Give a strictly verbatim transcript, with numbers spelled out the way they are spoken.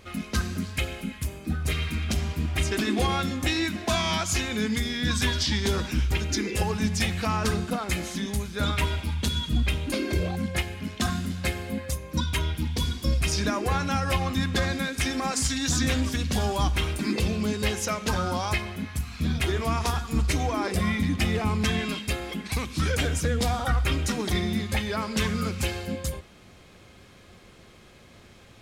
Say the one big boss in the music chair, with him political confusion. See that one around the bend, him a ceasing for power, two minutes of power. Then what happened to Idi Amin? They say what happened to Idi Amin?